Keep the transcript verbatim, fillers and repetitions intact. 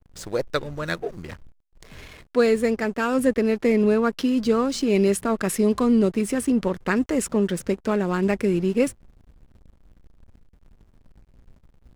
por supuesto con buena cumbia. Pues encantados de tenerte de nuevo aquí, Josh, y en esta ocasión con noticias importantes con respecto a la banda que diriges.